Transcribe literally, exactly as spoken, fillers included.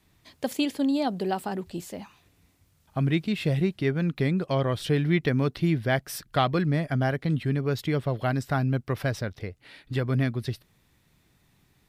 तफसील सुनिए अब्दुल्ला फारूकी से। अमरीकी शहरी केविन किंग और ऑस्ट्रेलवी टिमोथी वैक्स काबुल में अमेरिकन यूनिवर्सिटी ऑफ अफगानिस्तान में प्रोफेसर थे। जब उन्हें गुज़िश्ता